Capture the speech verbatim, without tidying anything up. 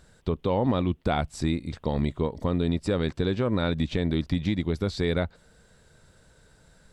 Totò Maluttazzi, il comico, quando iniziava il telegiornale dicendo il T G di questa sera